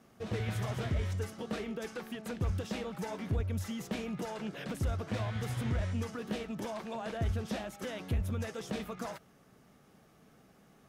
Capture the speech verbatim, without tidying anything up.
Bass war's ein echtes Problem, da hat der vierzehn Tag der Schädel gewagelt, wo M Cs gehen baden, weil selber glauben, dass zum Rappen nur blöd reden brauchen. Alter, ich ein Scheißdreck, kennt's mir nicht als Schnee verkauft.